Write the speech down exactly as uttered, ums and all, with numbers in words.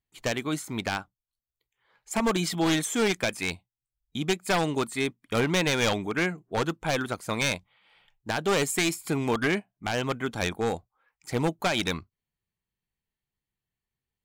기다리고 있습니다. 삼월 이십오일 수요일까지 이백 자 원고집 열매 내외 원고를 워드 파일로 작성해 나도 에세이스트 등모를 말머리로 달고 제목과 이름,